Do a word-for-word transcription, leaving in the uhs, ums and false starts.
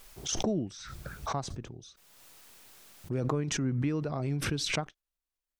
schools, hospitals. We are going to rebuild our infrastructure